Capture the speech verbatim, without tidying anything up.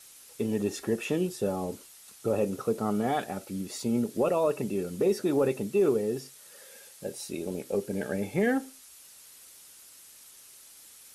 in the description, so go ahead and click on that after you've seen what all it can do. And basically what it can do is, let's see, let me open it right here.